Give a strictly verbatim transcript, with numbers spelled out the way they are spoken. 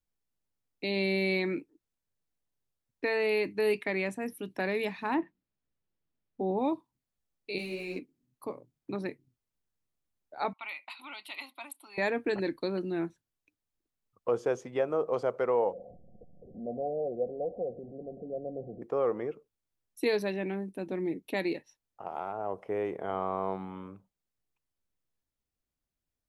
Em, ¿te de- dedicarías a disfrutar de viajar o, eh, co- no sé, apre- aprovecharías para estudiar o aprender cosas nuevas? O sea, si ya no, o sea, pero no me voy a volver loco, simplemente ya no necesito dormir. Sí, o sea, ya no necesitas dormir. ¿Qué harías? Ah, ok. am,